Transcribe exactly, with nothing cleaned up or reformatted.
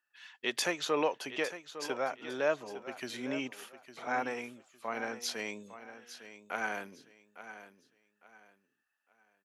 It takes a lot to it get to lot that to get level to that because you level need because planning, you need financing, financing, and and.